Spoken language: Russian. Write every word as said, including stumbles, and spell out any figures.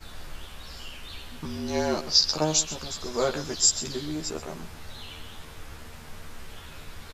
Мне страшно разговаривать с телевизором.